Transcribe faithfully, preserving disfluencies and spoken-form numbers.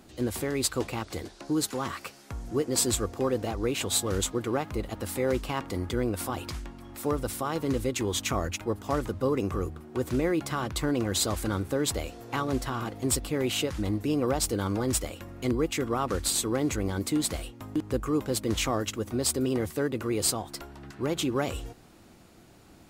and the ferry's co-captain, who is black. Witnesses reported that racial slurs were directed at the ferry captain during the fight. Four of the five individuals charged were part of the boating group, with Mary Todd turning herself in on Thursday, Alan Todd and Zachary Shipman being arrested on Wednesday, and Richard Roberts surrendering on Tuesday. The group has been charged with misdemeanor third-degree assault. Reggie Ray.